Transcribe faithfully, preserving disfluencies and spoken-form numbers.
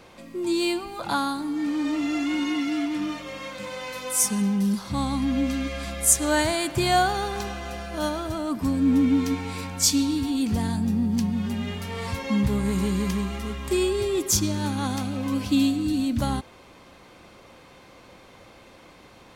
鸟红，春风吹着阮痴人，袂伫照希望。